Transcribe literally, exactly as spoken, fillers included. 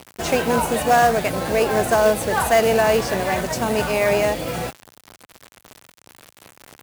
Treatments as well, we're getting great results with cellulite and around the tummy area.